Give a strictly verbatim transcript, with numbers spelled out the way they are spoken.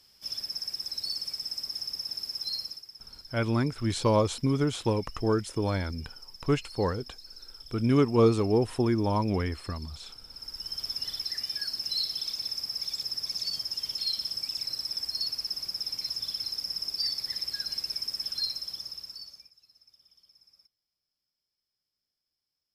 At length we saw a smoother slope towards the land, pushed for it, but knew it was a woefully long way from us.